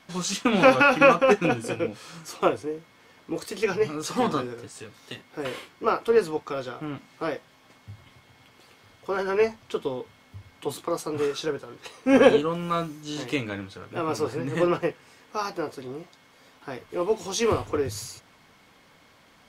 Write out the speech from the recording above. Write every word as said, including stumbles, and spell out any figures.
欲しいものが決まってるんですよ。もうそうなんですね、目的がね。そうなんですよって。はい、まあとりあえず僕からじゃあ、うん、はい、この間ねちょっとドスパラさんで調べたんでいろんな事件がありましたからね。はい、まあそうですね、この前わーってなった時にね、はい、今僕欲しいものはこれです。